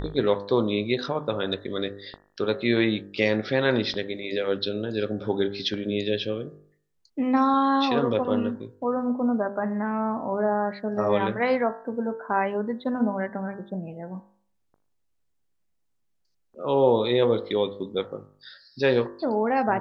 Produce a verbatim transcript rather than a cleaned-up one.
কি রক্ত নিয়ে গিয়ে খাওয়াতে হয় নাকি? মানে তোরা কি ওই ক্যান ফ্যান আনিস নাকি নিয়ে যাওয়ার জন্য, যেরকম ভোগের খিচুড়ি নিয়ে যায় সবাই, না, সেরকম ওরকম ব্যাপার নাকি? ওরকম কোনো ব্যাপার না। ওরা আসলে তাহলে আমরা এই রক্তগুলো খাই, ওদের জন্য নোংরা টোংরা কিছু নিয়ে যাবো? ও, এই আবার কি অদ্ভুত ব্যাপার। যাই হোক। তো ওরা